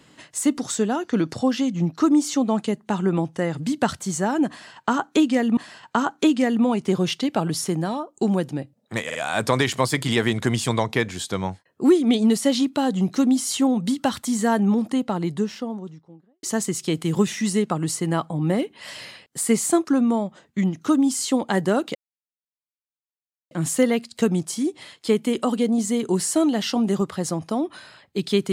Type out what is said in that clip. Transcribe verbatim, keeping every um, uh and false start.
C'est pour cela que le projet d'une commission d'enquête parlementaire bipartisane a également, a également été rejeté par le Sénat au mois de mai. Mais attendez, je pensais qu'il y avait une commission d'enquête, justement. Oui, mais il ne s'agit pas d'une commission bipartisane montée par les deux chambres du Congrès. Ça, c'est ce qui a été refusé par le Sénat en mai. C'est simplement une commission ad hoc, un select committee, qui a été organisé au sein de la Chambre des représentants et qui a été